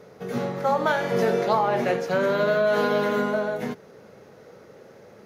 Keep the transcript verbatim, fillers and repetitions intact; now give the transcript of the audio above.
เพราะมันจะคอยแต่เธอ